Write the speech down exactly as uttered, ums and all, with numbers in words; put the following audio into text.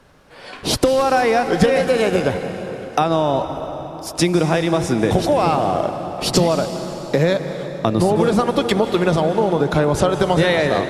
人笑いやって、あのジングル入りますんで。ここは人笑い。え、あのノーブレさんの時もっと皆さんおのおので会話されてませんでした？